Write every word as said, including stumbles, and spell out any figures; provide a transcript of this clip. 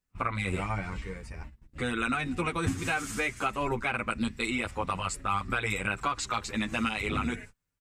Harmi. Jaa, jaa, kyllä siellä. Kyllä, no en tuleeko mitä veikkaat Oulun Kärpät nyt I F K:ta vastaan välierät kaksi kaksi ennen tämän illan nyt